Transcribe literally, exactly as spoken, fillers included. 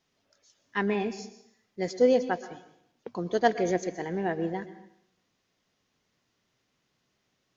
A més, l'estudi es va fer, com tot el que jo he fet a la meva vida,